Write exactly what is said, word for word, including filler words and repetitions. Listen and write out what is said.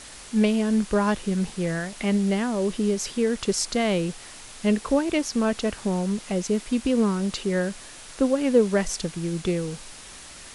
Man brought him here, and now he is here to stay, and quite as much at home as if he belonged here, the way the rest of you do.